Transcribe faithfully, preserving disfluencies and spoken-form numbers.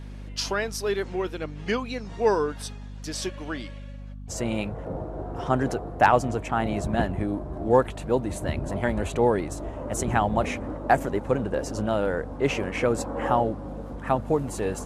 translated more than a million words, disagreed. Seeing hundreds of thousands of Chinese men who work to build these things and hearing their stories and seeing how much effort they put into this is another issue, and it shows how, how important this is